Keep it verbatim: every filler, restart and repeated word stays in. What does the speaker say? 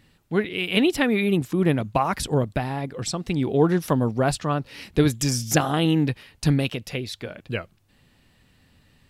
Where, anytime you're eating food in a box or a bag or something you ordered from a restaurant that was designed to make it taste good. Yeah.